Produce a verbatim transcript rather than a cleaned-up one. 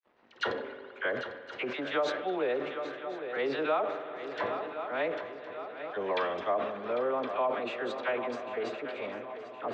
Okay. Take the adjustable lid, raise it up, right? Go lower on top. Lower on top, make sure it's tight against the base if you can.